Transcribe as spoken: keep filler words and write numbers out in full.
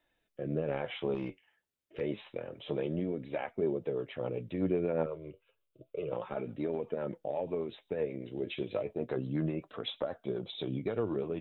and then actually face them. So they knew exactly what they were trying to do to them, you know, how to deal with them, all those things, which is, I think, a unique perspective. So you get a really